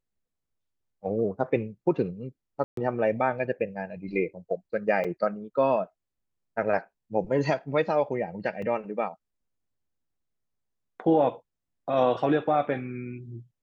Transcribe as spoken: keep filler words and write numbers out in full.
โอ้ถ้าเป็นพูดถึงถ้าทำอะไรบ้างก็จะเป็นงานอดิเรกของผมส่วนใหญ่ตอนนี้ก็หลักๆผมไม่แทบไม่ทราบว่าคุณอยากรู้จักไอดอลหรือเปล่าพวกเออเขาเรียกว่าเป็น